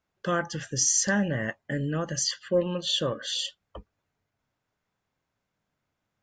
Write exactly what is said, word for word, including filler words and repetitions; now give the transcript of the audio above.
part of the Sana and not as formal source.